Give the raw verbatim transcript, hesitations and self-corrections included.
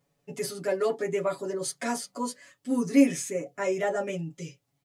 sus galopes debajo de los cascos, pudrirse airadamente.